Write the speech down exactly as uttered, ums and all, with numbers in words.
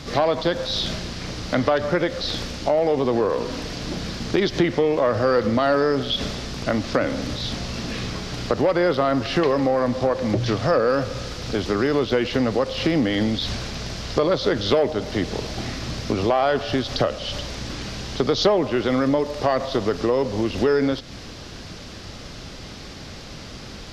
politics, and by critics all over the world. These people are her admirers and friends. But what is, I'm sure, more important to her is the realization of what she means to the less exalted people whose lives she's touched, to the soldiers in remote parts of the globe whose weariness